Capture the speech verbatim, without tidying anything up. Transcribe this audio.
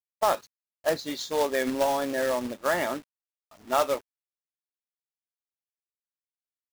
But as he saw them lying there on the ground, another